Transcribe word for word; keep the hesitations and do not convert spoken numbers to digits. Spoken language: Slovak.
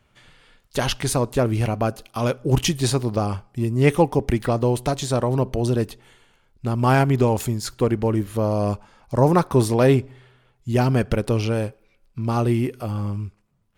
Ťažké sa odtiaľ vyhrabať, ale určite sa to dá. Je niekoľko príkladov, stačí sa rovno pozrieť na Miami Dolphins, ktorí boli v rovnako zlej jame, pretože mali um,